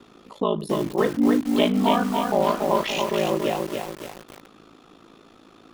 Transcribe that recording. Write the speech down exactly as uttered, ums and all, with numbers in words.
clubs in Britain, Denmark, or Australia.